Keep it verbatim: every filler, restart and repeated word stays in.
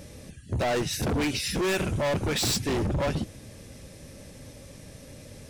Daeth weithwyr o'r gwesty o